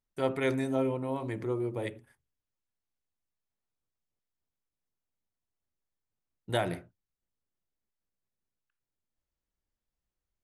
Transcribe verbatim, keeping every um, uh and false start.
Estoy aprendiendo algo nuevo en mi propio país. Dale.